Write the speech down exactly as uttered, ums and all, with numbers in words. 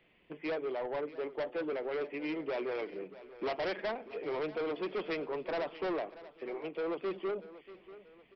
de la, del cuartel de la Guardia Civil de Aldea del Rey. La pareja, en el momento de los hechos, se encontraba sola en el momento de los hechos